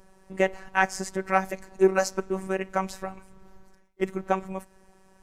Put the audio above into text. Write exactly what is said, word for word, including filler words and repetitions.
get access to traffic irrespective of where it comes from. It could come from a